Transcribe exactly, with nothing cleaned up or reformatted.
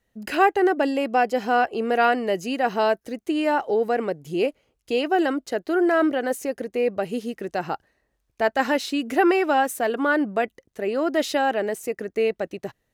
उद्घाटनबल्लेबाजः इमरान् नज़ीरः तृतीय ओवर् मध्ये केवलं चतुर्णां रनस्य कृते बहिः कृतः, ततः शीघ्रमेव सल्मान् बट् त्रयोदश रनस्य कृते पतितः।